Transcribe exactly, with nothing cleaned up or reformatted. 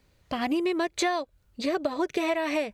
पानी में मत जाओ। यह बहुत गहरा है!